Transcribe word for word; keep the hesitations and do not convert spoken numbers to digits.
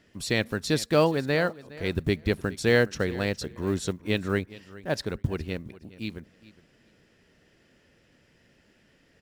From San Francisco in there. Okay, the big difference there. Trey Lance, a gruesome injury. That's going to put him even